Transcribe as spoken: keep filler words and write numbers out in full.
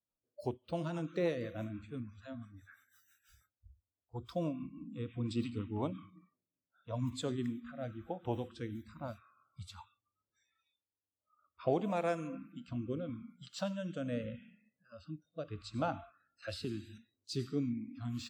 고통하는 때라는 표현으로 사용합니다. 고통의 본질이 결국은 영적인 타락이고 도덕적인 타락이죠. 바울이 말한 이 경고는 이천 년 전에 선포가 됐지만 사실 지금 현실